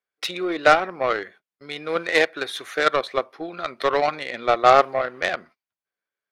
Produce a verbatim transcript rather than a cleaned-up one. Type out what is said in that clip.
Tiuj larmoj, mi nun eble suferos la punan droni en la larmoj mem.